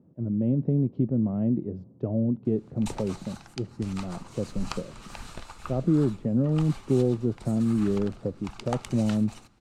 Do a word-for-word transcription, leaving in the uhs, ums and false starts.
And the main thing to keep in mind is don't get complacent if you're not catching fish. Crappie are generally in schools this time of year, so if you catch one,